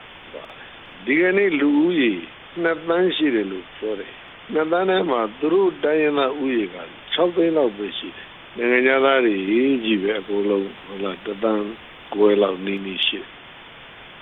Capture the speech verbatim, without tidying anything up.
ဒီကနေ့လူဦးရေနှစ်သန်းရှိတယ်လို့ပြောတယ်နှစ်သန်းထဲမှာသူတို့တိုင်းရင်းသားဦးရေက၆သိန်းလောက်ပဲရှိတယ်နိုင်ငံသားတွေကြီးပဲအကုန်လုံးဟုတ်လားတသန်းကိုယ်လောက်နေနေရှိ